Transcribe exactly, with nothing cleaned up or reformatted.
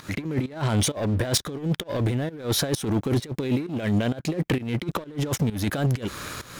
Multimedia हांचो अभ्यास करून तो अभिनय वेवसाय सुरू करचे पयलीं लंडनांतल्या ट्रिनिटी कॉलेज ऑफ म्युझिकांत गेलो.